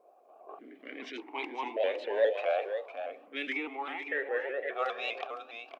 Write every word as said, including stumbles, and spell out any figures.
And it's just point one. So we're okay. We're okay. And then to get a more accurate version, you go to the, go to the